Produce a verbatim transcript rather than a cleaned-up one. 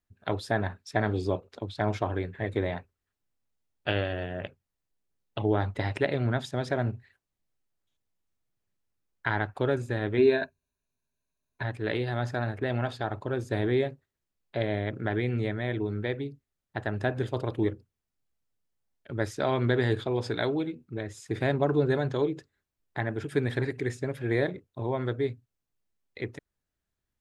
او سنه سنه بالظبط، او سنه وشهرين حاجه كده يعني. آه هو انت هتلاقي المنافسه مثلا على الكره الذهبيه، هتلاقيها مثلا هتلاقي منافسه على الكره الذهبيه آه ما بين يامال ومبابي، هتمتد لفتره طويله. بس اه مبابي هيخلص الاول، بس فاهم برضو زي ما انت قلت، انا بشوف ان خليفه كريستيانو في الريال هو مبابي.